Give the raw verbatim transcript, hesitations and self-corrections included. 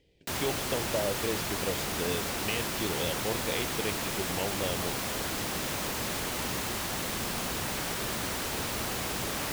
fjórtán daga greiðslufrest Netgyro eða borga einn reikning um mánaðamót.